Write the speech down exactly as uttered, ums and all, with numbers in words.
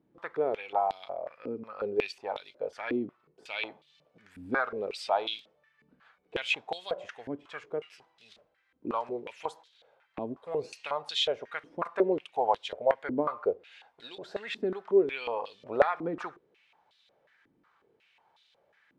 foarte clare la, în, în vestiar, adică să ai, să ai Werner, să ai chiar și Kovacic. Kovacic a jucat, la un, a fost, a avut constanță și a jucat foarte mult Kovacic, acum pe bancă. Sunt niște lucruri la meciul